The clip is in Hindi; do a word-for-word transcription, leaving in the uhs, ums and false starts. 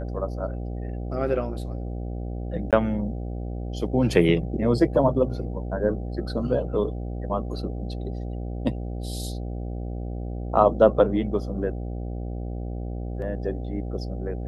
थोड़ा सा समझ रहा हूँ मैं समझ रहा हूँ। एकदम सुकून चाहिए। म्यूजिक का मतलब सुकून, अगर म्यूजिक सुन रहे हैं तो दिमाग को सुकून चाहिए। आपदा परवीन को सुन लेते हैं, जगजीत को सुन लेते हैं।